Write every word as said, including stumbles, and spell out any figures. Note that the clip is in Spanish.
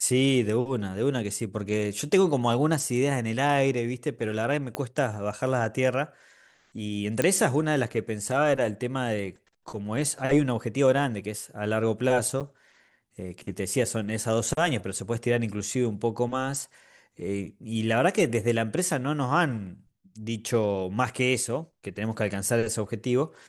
Sí, de una, de una que sí, porque yo tengo como algunas ideas en el aire, ¿viste? Pero la verdad que me cuesta bajarlas a tierra. Y entre esas, una de las que pensaba era el tema de cómo es, hay un objetivo grande que es a largo plazo, eh, que te decía son esas dos años, pero se puede estirar inclusive un poco más. Eh, y la verdad que desde la empresa no nos han dicho más que eso, que tenemos que alcanzar ese objetivo.